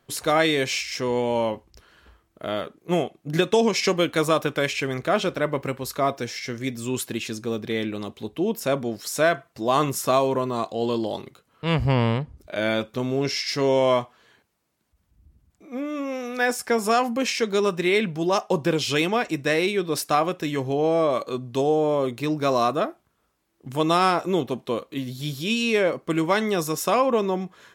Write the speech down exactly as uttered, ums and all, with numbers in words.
пускає, що... Ну, для того, щоб казати те, що він каже, треба припускати, що від зустрічі з Галадріеллю на плоту це був все план Саурона all along. Угу. Е, тому що не сказав би, що Галадріель була одержима ідеєю доставити його до Гіл-Галада. Вона, ну, тобто, її полювання за Сауроном